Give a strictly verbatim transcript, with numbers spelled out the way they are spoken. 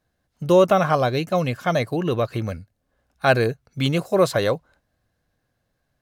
द' दानहालागै गावनि खानाइखौ लोबाखैमोन आरो बिनि खर' सायाव